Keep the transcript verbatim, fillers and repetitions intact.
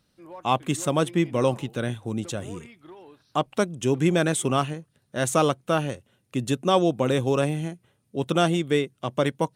आपकी समझ भी बड़ों की तरह होनी चाहिए। अब तक जो भी मैंने सुना है, ऐसा लगता है कि जितना वो बड़े हो रहे हैं उतना ही वे अपरिपक्व